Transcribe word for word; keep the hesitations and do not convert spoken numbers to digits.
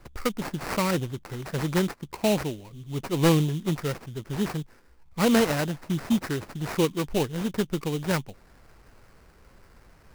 purposive side of the case as against the causal one, which alone interested the physician, I may add a few features to the short report as a typical example.